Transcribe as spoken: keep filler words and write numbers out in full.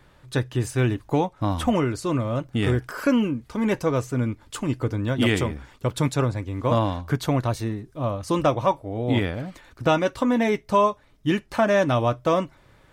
재킷을 입고 어. 총을 쏘는 예. 그 큰 터미네이터가 쓰는 총이 있거든요. 엽총, 예, 예. 엽총처럼 생긴 거. 어. 그 총을 다시 어, 쏜다고 하고 예. 그다음에 터미네이터 일 탄에 나왔던